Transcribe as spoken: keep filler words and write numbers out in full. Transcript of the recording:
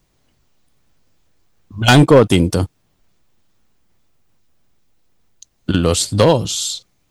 ¿Blanco o tinto? Los dos.